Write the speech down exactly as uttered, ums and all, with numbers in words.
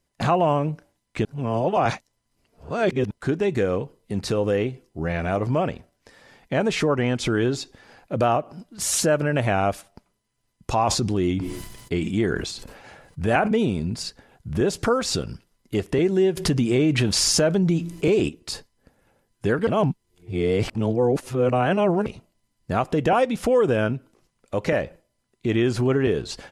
How long could, oh, could they go until they ran out of money? And the short answer is about seven and a half, possibly eight years. That means this person, if they live to the age of seventy-eight, they're going to, now, if they die before then, okay, it is what it is.